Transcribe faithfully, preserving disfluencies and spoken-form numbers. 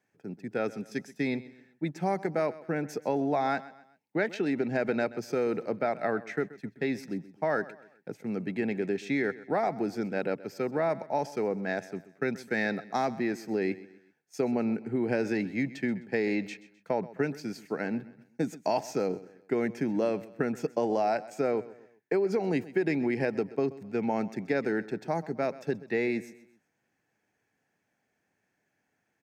In two thousand sixteen, we talk about Prince a lot. We actually even have an episode about our trip to Paisley Park. That's from the beginning of this year. Rob was in that episode. Rob, also a massive Prince fan, obviously someone who has a YouTube page called Prince's Friend, is also going to love Prince a lot. So it was only fitting we had the both of them on together to talk about today's